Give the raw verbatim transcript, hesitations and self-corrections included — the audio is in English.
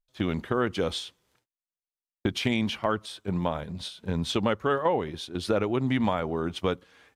to encourage us to change hearts and minds. And so my prayer always is that it wouldn't be my words, but